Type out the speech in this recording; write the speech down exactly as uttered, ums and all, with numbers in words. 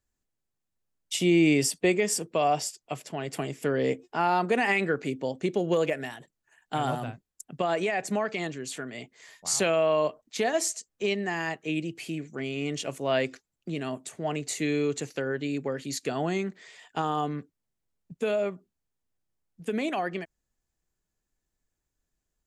Geez, biggest bust of twenty twenty-three. Uh, I'm going to anger people. People will get mad. I love um, that. But yeah, it's Mark Andrews for me. Wow. So just in that A D P range of like, you know, twenty-two to thirty where he's going. Um, the, the main argument